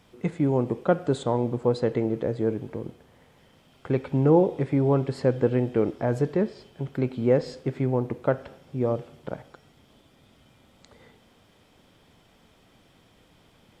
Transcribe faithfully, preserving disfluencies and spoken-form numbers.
if you want to cut the song before setting it as your ringtone. Click no if you want to set the ringtone as it is, and click yes if you want to cut your track.